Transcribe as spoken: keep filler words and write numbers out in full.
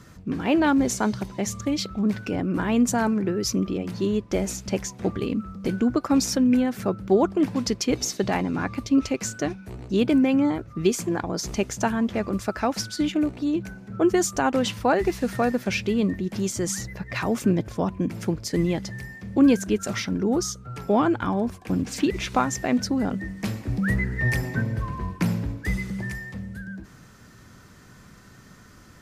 Mein Name ist Sandra Prestrich und gemeinsam lösen wir jedes Textproblem. Denn du bekommst von mir verboten gute Tipps für deine Marketingtexte, jede Menge Wissen aus Texterhandwerk und Verkaufspsychologie und wirst dadurch Folge für Folge verstehen, wie dieses Verkaufen mit Worten funktioniert. Und jetzt geht's auch schon los. Ohren auf und viel Spaß beim Zuhören.